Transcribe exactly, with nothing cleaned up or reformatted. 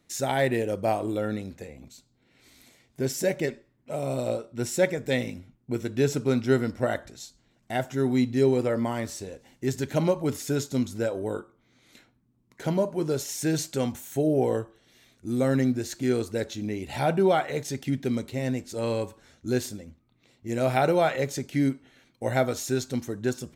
excited about learning things. The second, uh, the second thing with a discipline-driven practice, after we deal with our mindset, is to come up with systems that work. Come up with a system for learning the skills that you need. How do I execute the mechanics of listening? You know, how do I execute or have a system for discipline